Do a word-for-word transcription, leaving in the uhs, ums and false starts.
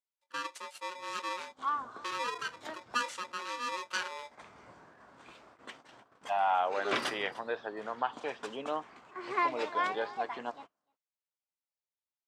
Ah, bueno, sí, es un desayuno más que desayuno. Es como lo que vendría a ser aquí una